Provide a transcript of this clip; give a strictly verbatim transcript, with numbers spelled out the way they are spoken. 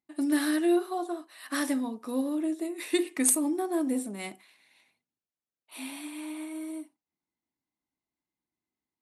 なるほど。あ、でもゴールデンウィークそんななんですね。へえ。